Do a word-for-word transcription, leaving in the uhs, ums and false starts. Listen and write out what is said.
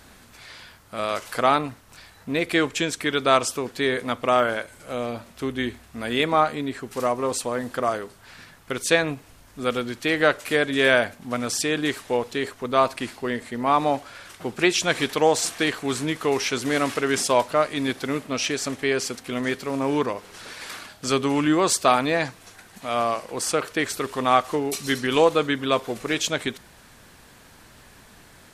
Kranj. Nekaj občinskih redarstv te naprave tudi najema in jih uporablja v svojem kraju. Predvsem zaradi tega, ker je v naseljih po teh podatkih, ko jih imamo, povprečna hitrost teh voznikov še zmeraj previsoka in je trenutno šestinpetdeset kilometrov na uro. Zadovoljivo stanje vseh teh strokovnjakov bi bilo, da bi bila povprečna hitrost